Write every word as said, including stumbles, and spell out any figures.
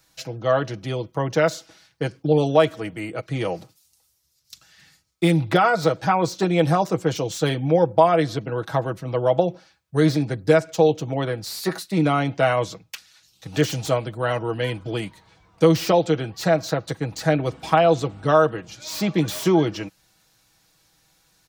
National Guard to deal with protests. It will likely be appealed. In Gaza, Palestinian health officials say more bodies have been recovered from the rubble, raising the death toll to more than sixty-nine thousand. Conditions on the ground remain bleak. Those sheltered in tents have to contend with piles of garbage, seeping sewage, and